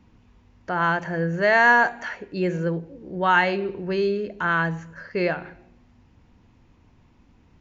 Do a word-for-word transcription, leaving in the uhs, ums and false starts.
But that is why we are here.